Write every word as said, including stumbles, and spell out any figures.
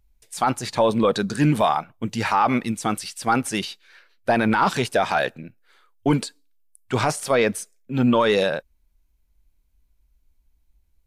zwanzigtausend Leute drin waren und die haben in zwanzig zwanzig deine Nachricht erhalten und du hast zwar jetzt eine neue